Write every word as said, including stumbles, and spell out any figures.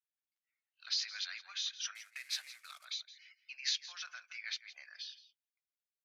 Les seves aigües són intensament blaves i disposa d'antigues pinedes.